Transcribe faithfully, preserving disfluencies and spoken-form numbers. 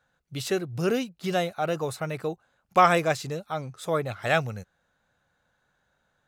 बिसोर बोरै गिनाय आरो गावस्रानायखौ बाहायगासिनो आं सहायनो हाया मोनो!